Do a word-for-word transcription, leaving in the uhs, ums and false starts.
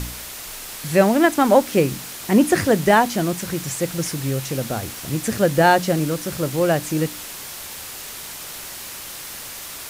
ואומרים לעצמם, אוקיי, אני צריך לדעת שאני לא צריך להתעסק בסוגיות של הבית. אני צריך לדעת שאני לא צריך לבוא להציל את